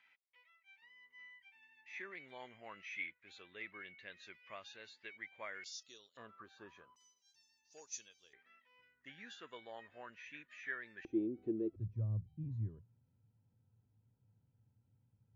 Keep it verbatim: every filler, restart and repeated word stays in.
Shearing longhorn sheep is a labor-intensive process that requires skill and precision. Fortunately, the use of a longhorn sheep shearing machine can make the job easier.